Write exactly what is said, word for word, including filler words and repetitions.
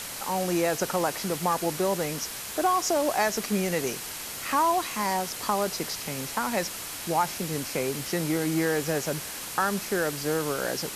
only as a collection of marble buildings, but also as a community. How has politics changed? How has Washington changed in your years as an armchair observer, as it